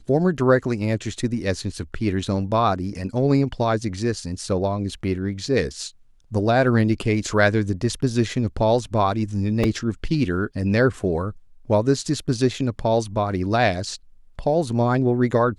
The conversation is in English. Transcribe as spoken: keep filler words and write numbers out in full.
Former directly answers to the essence of Peter's own body and only implies existence so long as Peter exists. The latter indicates rather the disposition of Paul's body than the nature of Peter, and therefore, while this disposition of Paul's body lasts, Paul's mind will regard